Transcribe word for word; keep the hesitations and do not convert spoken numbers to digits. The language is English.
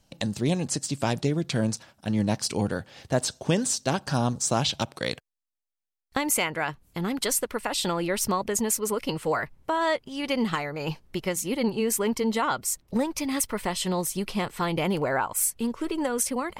and three sixty-five day returns on your next order. That's quince.com slash upgrade. I'm Sandra, and I'm just the professional your small business was looking for. But you didn't hire me because you didn't use LinkedIn Jobs. LinkedIn has professionals you can't find anywhere else, including those who aren't